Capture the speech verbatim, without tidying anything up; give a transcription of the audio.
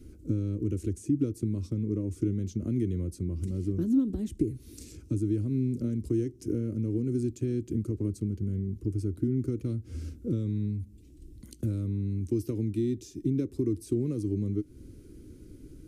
äh, oder flexibler zu machen oder auch für den Menschen angenehmer zu machen. Also, machen Sie mal ein Beispiel. Also wir haben ein Projekt äh, an der Ruhr-Universität in Kooperation mit dem Herrn Professor Kühlenkötter, ähm, ähm, wo es darum geht, in der Produktion, also wo man